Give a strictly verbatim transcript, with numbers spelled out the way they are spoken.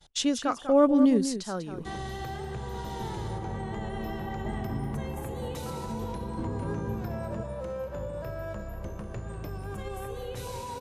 She has got horrible news to tell you.